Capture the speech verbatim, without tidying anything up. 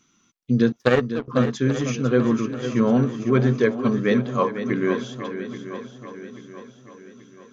In der Zeit der Französischen Revolution wurde der Konvent aufgelöst.